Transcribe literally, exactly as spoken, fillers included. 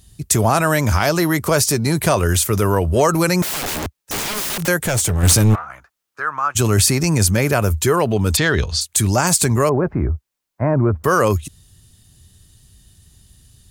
to honoring highly requested new colors for their award-winning their customers in mind. Their modular seating is made out of durable materials to last and grow with you. And with Burrow,